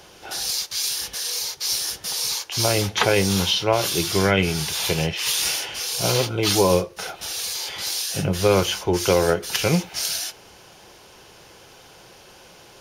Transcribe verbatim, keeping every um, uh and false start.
to maintain the slightly grained finish. I only work in a vertical direction.